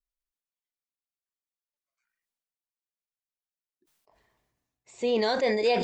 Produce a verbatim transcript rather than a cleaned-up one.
Sí, ¿no? Tendría